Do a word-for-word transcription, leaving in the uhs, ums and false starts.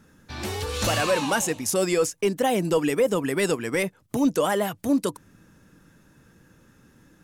Para ver más episodios, entra en doble u doble u doble u punto ala punto com.